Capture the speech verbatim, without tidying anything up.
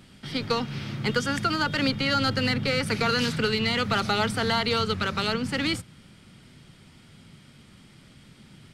Entonces esto nos ha permitido no tener que sacar de nuestro dinero para pagar salarios o para pagar un servicio.